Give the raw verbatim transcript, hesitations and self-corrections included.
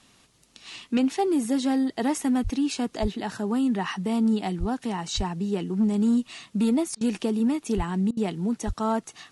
من فن الزجل رسمت ريشة الأخوين رحباني الواقع الشعبي اللبناني بنسج الكلمات العامية المنتقاة